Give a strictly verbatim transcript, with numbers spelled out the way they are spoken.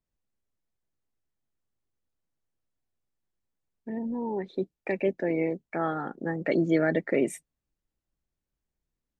これも引っ掛けというか、なんか意地悪クイズ。